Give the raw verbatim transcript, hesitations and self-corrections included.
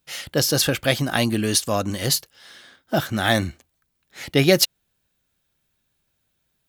dass das Versprechen eingelöst worden ist? Ach nein. Der jetzt